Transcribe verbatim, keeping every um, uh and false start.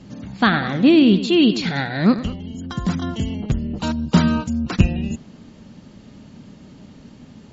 法律剧场。